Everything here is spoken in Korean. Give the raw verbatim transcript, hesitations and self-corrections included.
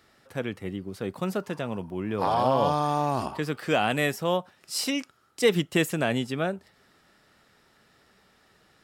타를 데리고서 이 콘서트장으로 몰려와요. 아~ 그래서 그 안에서 실제 비티에스는 아니지만